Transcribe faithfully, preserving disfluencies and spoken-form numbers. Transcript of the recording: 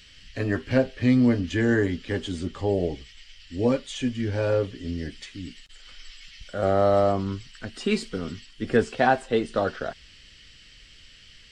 and your pet penguin Jerry catches a cold, what should you have in your teeth? Um, a teaspoon, because cats hate Star Trek.